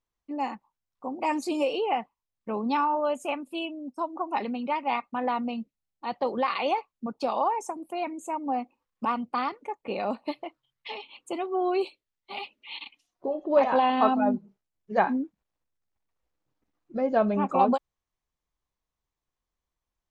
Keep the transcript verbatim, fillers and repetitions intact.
là cũng đang suy nghĩ là rủ nhau xem phim, không không phải là mình ra rạp mà là mình à, tụ lại á một chỗ á, xong xem xong rồi bàn tán các kiểu cho nó vui. Cũng vui Hoặc ạ. là Hoặc là dạ, ừ, bây giờ mình hoặc là có bữa